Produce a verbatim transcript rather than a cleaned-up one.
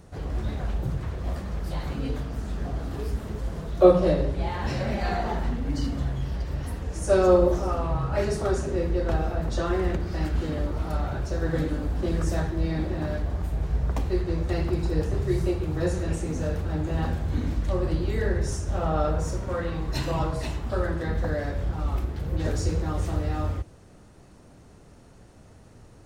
Okay. So uh, I just want to give a, a giant thank you uh, to everybody who came this afternoon, and a big, big thank you to the Free Thinking Residencies that I met over the years, uh, supporting Bob, program director at um, New York State Council on the Out.